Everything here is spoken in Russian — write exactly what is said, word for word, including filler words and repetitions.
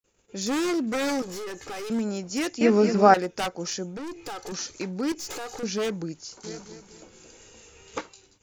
Жил-был дед по имени Дед, его звали так уж и быть, так уж и быть, так уже быть.